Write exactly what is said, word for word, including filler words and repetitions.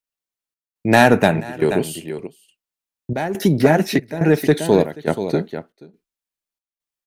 Nereden, Nereden biliyoruz? biliyoruz? Belki gerçekten refleks olarak yaptı. yaptı.